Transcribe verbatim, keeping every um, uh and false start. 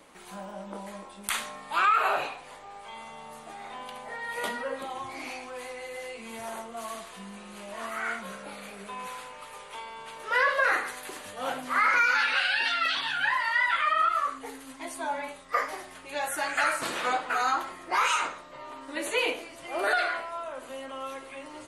Sunglasses broke, Mom. Let me see.